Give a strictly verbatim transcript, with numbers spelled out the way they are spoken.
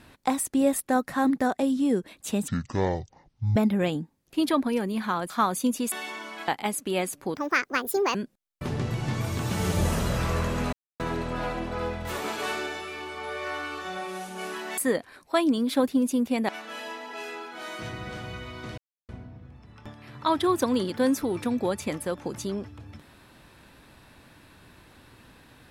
s b s dot com dot a u 前斜杠 mentoring。 听众朋友你好，好星期四的 S B S 普通话晚新闻。四，欢迎您收听今天的。澳洲总理敦促中国谴责普京。